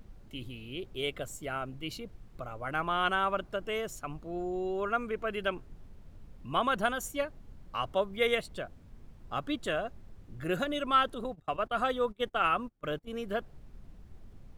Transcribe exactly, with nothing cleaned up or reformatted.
तिः एकस्यां दिशि प्रवणमाना वर्तते, सम्पूर्णं विपदिदम्, मम धनस्य अपव्ययश्च, अपि च गृहनिर्मातुः भवतः योग्यतां प्रतिनिधत्।